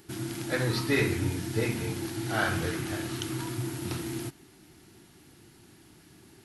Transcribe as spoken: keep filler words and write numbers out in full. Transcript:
And still he is thinking, I'm very happy.